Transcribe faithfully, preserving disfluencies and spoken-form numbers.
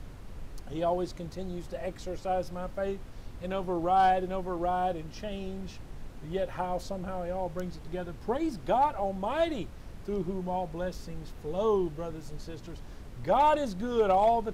He always continues to exercise my faith and override and override and change, yet how somehow he all brings it together. Praise God Almighty, through whom all blessings flow, brothers and sisters. God is good all the